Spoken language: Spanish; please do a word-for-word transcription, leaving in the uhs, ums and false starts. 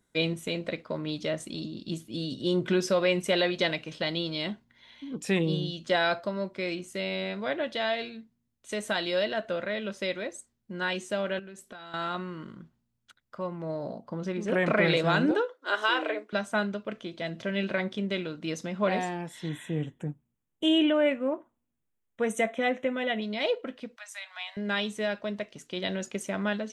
vence, entre comillas, y, y, y incluso vence a la villana, que es la niña. Sí, Y ya como que dice, bueno, ya él se salió de la Torre de los Héroes. Nice ahora lo está mm, como, ¿cómo se dice? Relevando. reemplazando. Ajá, Sí. reemplazando porque ya entró en el ranking de los diez mejores. Ah, sí, cierto. Y luego, pues ya queda el tema de la niña ahí, porque pues el man Nice se da cuenta que es que ella no es que sea mala,